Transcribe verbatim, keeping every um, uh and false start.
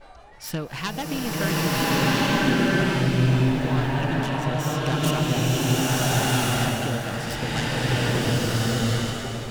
So, had that being encouraging or even Jesus got shot down, I feel like that was a split